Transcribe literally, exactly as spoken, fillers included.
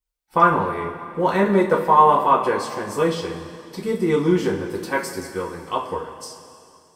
Finally, we'll animate the FallOff object's translation to give the illusion that the text is building upwards.